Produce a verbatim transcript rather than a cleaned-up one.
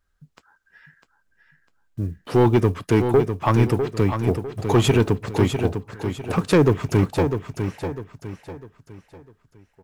음, 부엌에도 붙어 있고, 부엌에도 방에도 붙어 있고, 방에도 붙어 거실에도 붙어 있고, 탁자에도 붙어 있고,